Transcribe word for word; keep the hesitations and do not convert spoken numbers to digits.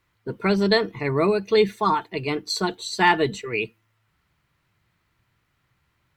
The president heroically fought against such savagery.